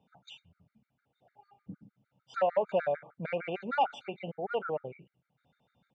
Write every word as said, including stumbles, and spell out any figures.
So, okay, maybe he's not speaking literally.